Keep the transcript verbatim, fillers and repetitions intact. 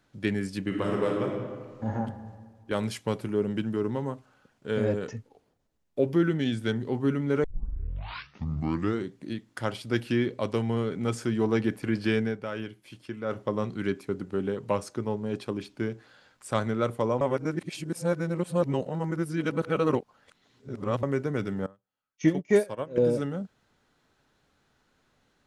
denizci bir barbarla. Aha, Yanlış mı hatırlıyorum bilmiyorum ama e, evet. o bölümü izlemiş, o bölümlere böyle e, karşıdaki adamı nasıl yola getireceğine dair fikirler falan üretiyordu. Böyle baskın olmaya çalıştığı sahneler falan vardı. Bir kişi bir sahneler o sahne ama medeziyle beraber o. Devam edemedim ya. Çok Çünkü saran bir e, dizi mi?